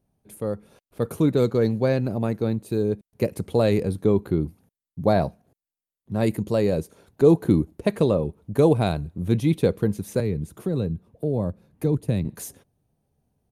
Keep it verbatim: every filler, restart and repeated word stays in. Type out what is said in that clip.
for for Cluedo going, when am I going to get to play as Goku? Well, now you can play as Goku, Piccolo, Gohan, Vegeta, Prince of Saiyans, Krillin, or Gotenks.